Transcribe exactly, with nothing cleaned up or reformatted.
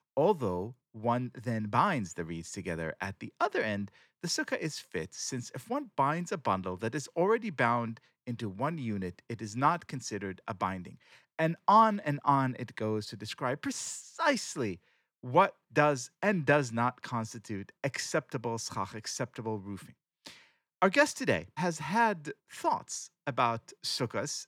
Although one then binds the reeds together at the other end, the sukkah is fit, since if one binds a bundle that is already bound into one unit, it is not considered a binding. And on and on it goes to describe precisely what does and does not constitute acceptable schach, acceptable roofing. Our guest today has had thoughts about sukkahs